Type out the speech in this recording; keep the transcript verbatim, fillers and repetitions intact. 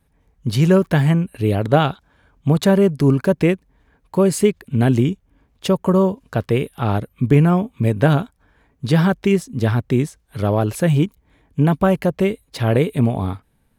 ᱡᱷᱤᱞᱟᱹᱣ ᱛᱟᱦᱮᱸᱱ ᱨᱮᱭᱟᱲ ᱫᱟᱜ ᱢᱚᱪᱟᱨᱮ ᱫᱩᱞ ᱠᱟᱛᱮᱫ ᱠᱳᱭᱥᱤᱠ ᱱᱟᱞᱤ ᱪᱚᱠᱲᱚ ᱠᱟᱛᱮ ᱟᱨ ᱵᱮᱱᱟᱣ ᱢᱮᱸᱛᱫᱟᱜ ᱡᱟᱦᱟᱸᱛᱤᱥ ᱡᱟᱦᱟᱸᱛᱤᱥ ᱨᱟᱣᱟᱞ ᱥᱟᱺᱦᱤᱡ ᱱᱟᱯᱟᱭ ᱠᱟᱛᱮ ᱪᱷᱟᱲᱮ ᱮᱢᱚᱜᱼᱟ ᱾